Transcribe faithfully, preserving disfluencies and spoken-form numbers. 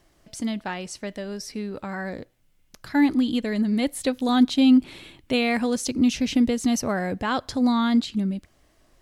tips and advice for those who are currently either in the midst of launching their holistic nutrition business or are about to launch, you know, maybe